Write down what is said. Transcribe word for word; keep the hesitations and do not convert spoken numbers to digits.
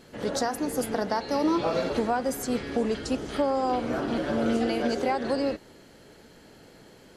Причастна, състрадателна, това да си политик не, не трябва да бъде